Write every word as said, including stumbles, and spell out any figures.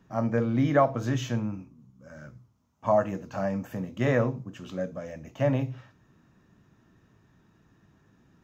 And the lead opposition uh, party at the time, Fine Gael, which was led by Enda Kenny,